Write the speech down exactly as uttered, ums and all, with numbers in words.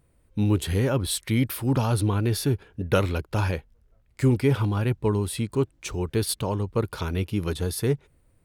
مجھے اب street food آزمانے سے ڈر لگتا ہے کیونکہ ہمارے پڑوسی کو چھوٹے اسٹالوں پر کھانے کی وجہ سے